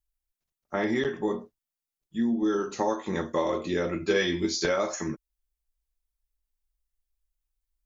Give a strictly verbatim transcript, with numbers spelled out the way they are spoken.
I heard what you were talking about the other day with the alchemist.